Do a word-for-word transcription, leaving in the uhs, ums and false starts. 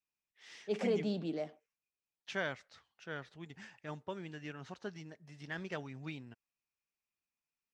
e quindi, credibile. Certo, certo, quindi è un po', mi viene da dire, una sorta di, di dinamica win-win.